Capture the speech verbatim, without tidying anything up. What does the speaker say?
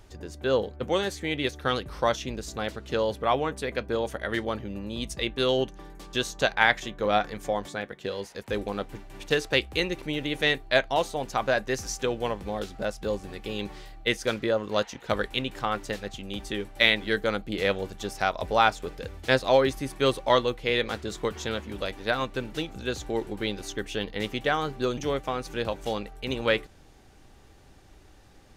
to this build. The Borderlands community is currently crushing the sniper kills, but I wanted to make a build for everyone who needs a build just to actually go out and farm sniper kills if they want to participate in the community event. And also on top of that, this is still one of Mars' best builds in the game. It's going to be able to let you cover any content that you need to, and you're going to be able to just have a blast with it. As always, these builds are located in my Discord channel if you would like to download them. Link to the Discord will be in the description, and if you download the build, enjoy, find this video helpful in any way,